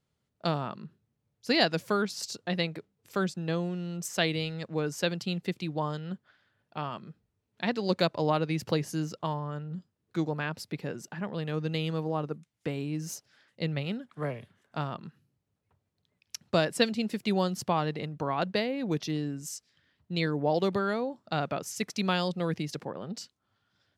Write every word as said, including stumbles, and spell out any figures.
Um, so yeah, the first, I think, first known sighting was seventeen fifty-one. Um, I had to look up a lot of these places on Google Maps because I don't really know the name of a lot of the bays in Maine. Right. Um, but seventeen fifty-one spotted in Broad Bay, which is near Waldoboro, uh, about sixty miles northeast of Portland.